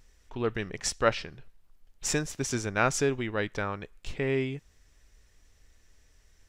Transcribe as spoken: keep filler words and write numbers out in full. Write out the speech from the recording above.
equilibrium expression. Since this is an acid, we write down K